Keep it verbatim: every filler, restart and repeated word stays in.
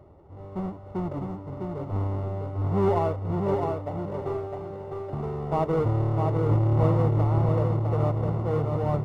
You are, you are, Father, Father, for your God, and set up and praise the Lord.